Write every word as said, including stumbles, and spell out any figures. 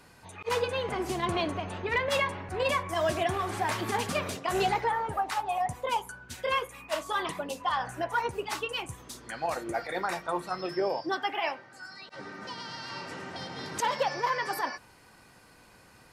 La llené intencionalmente. Y ahora mira, mira, la volvieron a usar. ¿Y sabes qué? Cambié la clave del Wi-Fi y hay tres, tres personas conectadas. ¿Me puedes explicar quién es? Mi amor, la crema la estaba usando yo. No te creo. ¿Sabes qué? Déjame pasar.